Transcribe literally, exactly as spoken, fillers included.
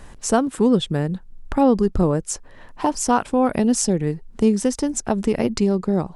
Some foolish men, probably poets, have sought for and asserted the existence of the ideal girl.